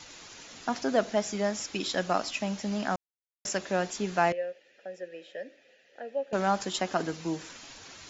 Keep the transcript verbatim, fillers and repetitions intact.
After the President's speech about strengthening our security via conservation, I walked around to check out the booth.